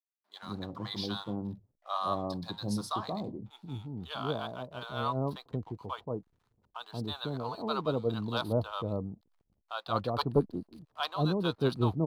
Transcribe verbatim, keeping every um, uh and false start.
you know, you know, information information, um, um, dependent dependent society. society. Hmm hmm Yeah, I, Yeah, I, I, I I I I I don't don't think think people people quite quite understand that. understand We that. only got Only about a about a minute minute minute left, left, um, um, uh, uh, doctor. But doctor, but I know I that know the, that there there's there's no no